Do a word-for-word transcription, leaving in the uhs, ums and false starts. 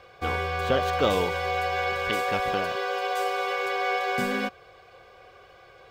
No. So let's go. I think after that.